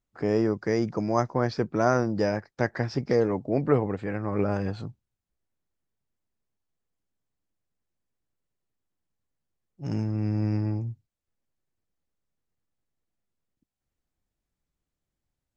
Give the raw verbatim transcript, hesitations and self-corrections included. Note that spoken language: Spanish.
Ok, ok. ¿Y cómo vas con ese plan? ¿Ya está casi que lo cumples o prefieres no hablar de eso? Mm,